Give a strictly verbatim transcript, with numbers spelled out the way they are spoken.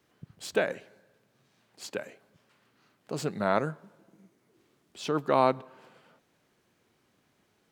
Stay. Stay. Doesn't matter. Serve God